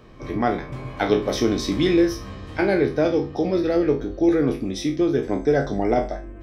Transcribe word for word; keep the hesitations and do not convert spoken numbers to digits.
Guatemala. Agrupaciones civiles han alertado cómo es grave lo que ocurre en los municipios de frontera como Jalapa,